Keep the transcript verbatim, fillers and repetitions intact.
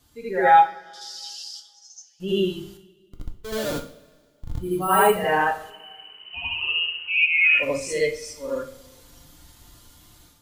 figure out, need, divide that, or six, or